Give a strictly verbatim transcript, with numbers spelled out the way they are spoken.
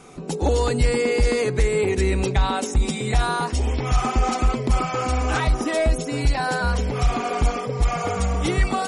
Onye berim gasia Aijesia Imo